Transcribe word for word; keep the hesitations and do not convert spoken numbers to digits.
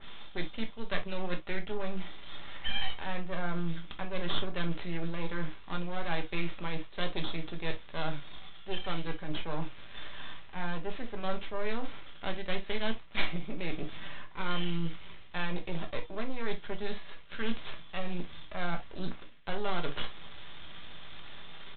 with people that know what they're doing, and um, I'm going to show them to you later on what I base my strategy to get uh, this under control. Uh, this is the Mount Royal. Uh, did I say that? Maybe. Um, and it, it, one year it produced fruits and uh, a lot of